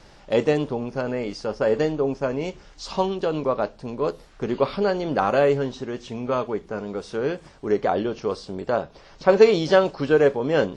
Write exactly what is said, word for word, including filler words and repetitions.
에덴 동산에 있어서 에덴 동산이 성전과 같은 것, 그리고 하나님 나라의 현실을 증거하고 있다는 것을 우리에게 알려주었습니다. 창세기 이 장 구 절에 보면